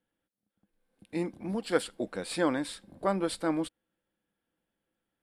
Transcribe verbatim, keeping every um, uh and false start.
En muchas ocasiones, cuando estamos